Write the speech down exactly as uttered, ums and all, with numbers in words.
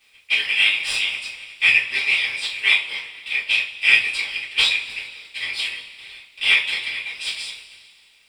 Everything seeds, and it really has great water retention, and it's one hundred percent vanilla. It comes from the uh, coconut husks.